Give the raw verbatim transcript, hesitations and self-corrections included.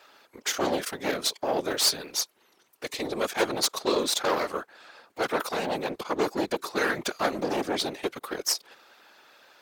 and truly forgives all their sins. The kingdom of heaven is closed, however, by proclaiming and publicly declaring to unbelievers and hypocrites